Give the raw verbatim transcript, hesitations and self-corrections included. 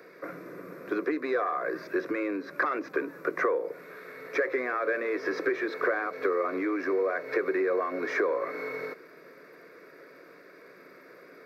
To the P B Rs, this means constant patrol, checking out any suspicious craft or unusual activity along the shore.